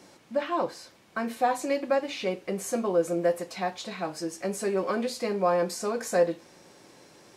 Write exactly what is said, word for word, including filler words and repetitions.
The house. I'm fascinated by the shape and symbolism that's attached to houses, and so you'll understand why I'm so excited